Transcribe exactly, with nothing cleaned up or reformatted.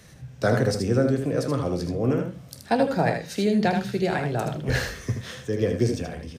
Danke, dass wir hier sein dürfen erstmal. Hallo Simone. Hallo Kai, vielen Dank für die Einladung. Sehr gerne, wir sind ja eigentlich